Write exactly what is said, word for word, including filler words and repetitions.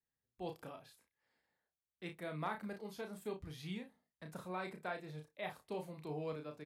podcast. Ik uh, maak het met ontzettend veel plezier. En tegelijkertijd is het echt tof om te horen dat ik